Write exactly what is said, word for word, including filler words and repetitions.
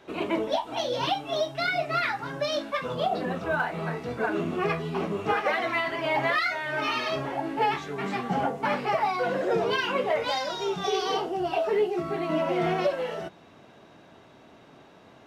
Yippee, Yippee, goes out when we come in. That's right. Down around again now. Pulling him, pulling him in.